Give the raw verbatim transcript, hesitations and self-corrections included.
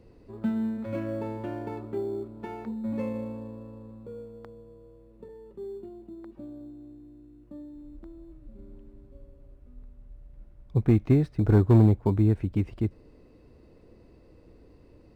Ο ποιητής στην προηγούμενη εκπομπή εφικήθηκε